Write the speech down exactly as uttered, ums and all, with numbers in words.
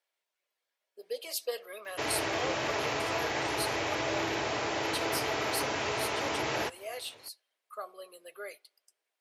The biggest bedroom had a small ornate fireplace in one corner, which had seen recent use judging by the ashes crumbling in the grate.